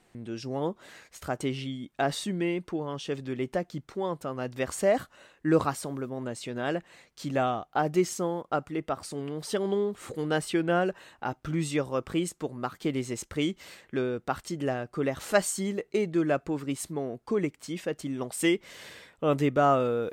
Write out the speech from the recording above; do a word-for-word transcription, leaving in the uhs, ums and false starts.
de juin, stratégie assumée pour un chef de l'État qui pointe un adversaire, le Rassemblement national, qu'il a à dessein appelé par son ancien nom, Front National, à plusieurs reprises pour marquer les esprits. Le parti de la colère facile et de l'appauvrissement collectif, a-t-il lancé. Un débat euh,